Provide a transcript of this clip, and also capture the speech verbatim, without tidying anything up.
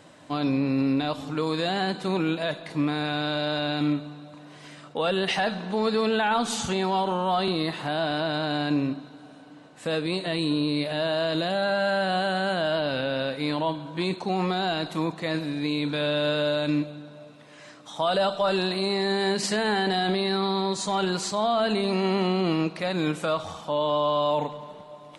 والنخل ذات الأكمام والحب ذو العصف والريحان فبأي آلاء ربكما تكذبان خلق الإنسان من صلصال كالفخار